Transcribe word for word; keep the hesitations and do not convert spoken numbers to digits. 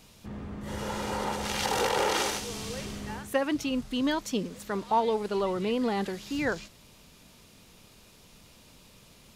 seventeen female teens from all over the Lower Mainland are here.